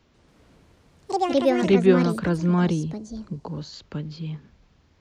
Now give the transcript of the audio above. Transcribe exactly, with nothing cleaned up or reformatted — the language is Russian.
Ребенок Розмари. Господи.